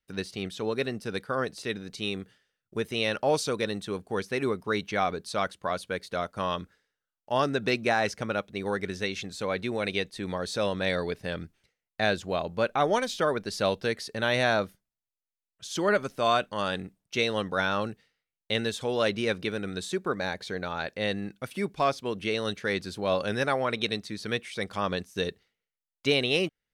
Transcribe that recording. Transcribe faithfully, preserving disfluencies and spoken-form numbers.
for this team. So we'll get into the current state of the team with Ian. Also get into, of course, they do a great job at Sox Prospects dot com on the big guys coming up in the organization. So I do want to get to Marcelo Mayer with him as well. But I want to start with the Celtics, and I have sort of a thought on Jaylen Brown and this whole idea of giving him the Supermax or not, and a few possible Jaylen trades as well. And then I want to get into some interesting comments that Danny Ainge